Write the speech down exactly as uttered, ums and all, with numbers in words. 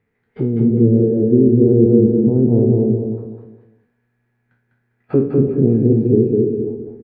And uh, these are the final output transistors.